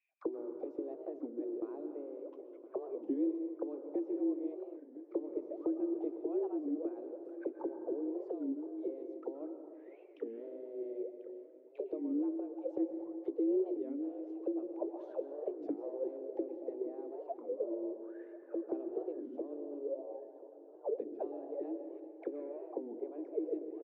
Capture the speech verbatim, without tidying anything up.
como que si la esta es verbal de como que escriben, como que casi como que como que se esfuerzan, que el juego la base igual, es como Ubisoft y Sport que, que tomó la franquicia que tiene medio necesito tampoco son techados en originalidad, por ejemplo, los Call of Duty son techados ya, pero como que parece que dicen